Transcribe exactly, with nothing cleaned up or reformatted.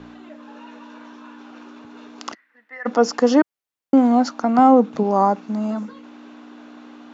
сбер подскажи почему у нас каналы платные